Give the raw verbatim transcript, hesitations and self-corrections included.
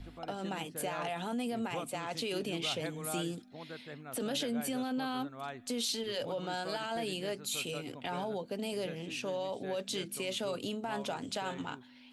呃买家，然后那个买家就有点神经。怎么神经了呢？就是我们拉了一个群，然后我跟那个人说，我只接受英镑转账嘛。